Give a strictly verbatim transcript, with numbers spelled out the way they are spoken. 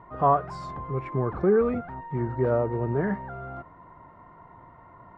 pots much more clearly. You've got one there.